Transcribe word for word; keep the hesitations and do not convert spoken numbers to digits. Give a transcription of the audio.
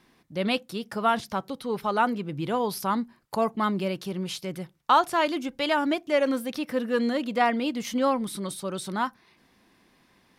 Demek ki Kıvanç Tatlıtuğ falan gibi biri olsam korkmam gerekirmiş dedi. Altaylı Cübbeli Ahmet'le aranızdaki kırgınlığı gidermeyi düşünüyor musunuz sorusuna